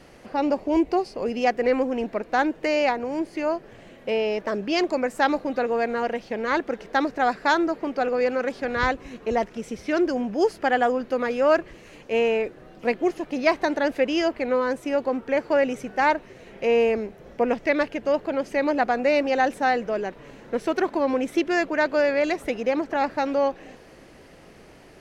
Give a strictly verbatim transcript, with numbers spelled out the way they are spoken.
Trabajando juntos, hoy día tenemos un importante anuncio. Eh, también conversamos junto al gobernador regional porque estamos trabajando junto al gobierno regional en la adquisición de un bus para el adulto mayor, eh, recursos que ya están transferidos, que no han sido complejos de licitar eh, por los temas que todos conocemos, la pandemia, el alza del dólar. Nosotros como municipio de Curacao de Vélez seguiremos trabajando